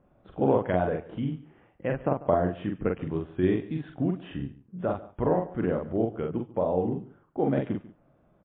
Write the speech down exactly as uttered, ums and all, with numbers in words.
colocar aqui essa parte para que você escute da própria boca do Paulo como é que